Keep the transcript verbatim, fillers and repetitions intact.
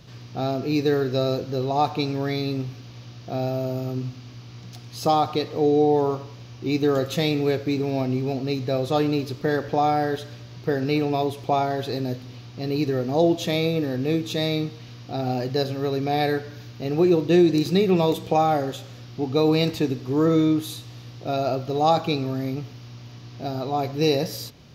um, either the, the locking ring um, socket or either a chain whip, either one. You won't need those. All you need is a pair of pliers, a pair of needle nose pliers, and, a, and either an old chain or a new chain. Uh, it doesn't really matter. And what you'll do, these needle nose pliers will go into the grooves uh, of the locking ring uh, like this.